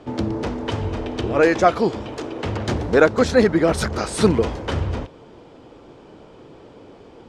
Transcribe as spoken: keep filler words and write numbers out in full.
तुम्हारा ये चाकू मेरा कुछ नहीं बिगाड़ सकता, सुन लो।